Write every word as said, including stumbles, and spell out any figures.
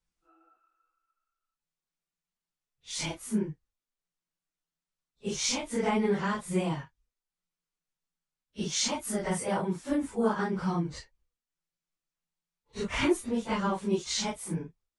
Schätzen. Ich schätze deinen Rat sehr. Ich schätze, dass er um fünf Uhr ankommt. Du kannst mich darauf nicht schätzen.